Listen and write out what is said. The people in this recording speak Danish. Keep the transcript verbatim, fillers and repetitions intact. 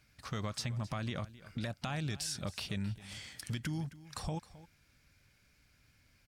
kunne jeg godt tænke mig bare lige at lære dig lidt at kende. Vil du kort